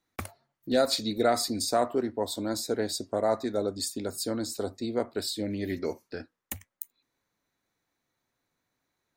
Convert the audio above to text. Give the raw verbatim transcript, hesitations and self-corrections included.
Gli acidi grassi insaturi possono essere separati dalla distillazione estrattiva a pressioni ridotte.